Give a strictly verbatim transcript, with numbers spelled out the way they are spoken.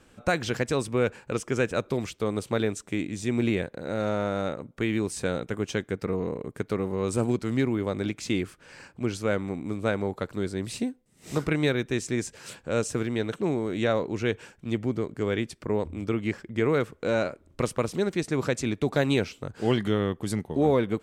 Также хотелось бы рассказать о том, что на Смоленской земле э, появился такой человек, которого, которого зовут в миру Иван Алексеев. Мы же знаем, мы знаем его как Noise эм си. Например, это если из э, современных, ну, я уже не буду говорить про других героев. Э, про спортсменов, если вы хотели, то, конечно. Ольга Кузенкова. Ольга